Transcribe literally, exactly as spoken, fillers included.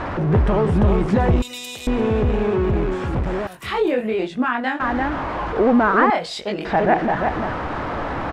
بتعوزني تلاقيني. حيوا اللي يجمعنا ومعاش اللي فرقنا.